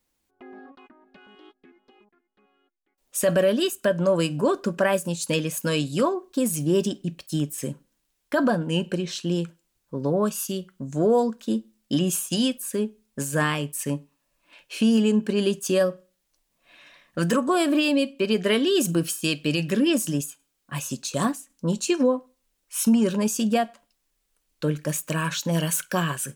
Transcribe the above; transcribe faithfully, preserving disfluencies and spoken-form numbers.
Собрались под Новый год у праздничной лесной елки звери и птицы. Кабаны пришли, лоси, волки, лисицы, зайцы. Филин прилетел. В другое время передрались бы все, перегрызлись, а сейчас ничего, смирно сидят. Только страшные рассказы